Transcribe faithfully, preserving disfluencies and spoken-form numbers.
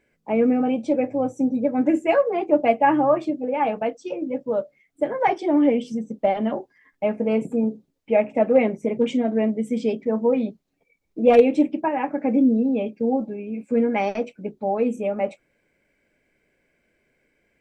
Aí o meu marido chegou e falou assim, o que que aconteceu, né? Teu pé tá roxo. Eu falei, ah, eu bati. Ele falou, você não vai tirar um raio-x desse pé, não? Aí eu falei assim, pior que tá doendo. Se ele continuar doendo desse jeito, eu vou ir. E aí eu tive que parar com a academia e tudo. E fui no médico depois. E aí o médico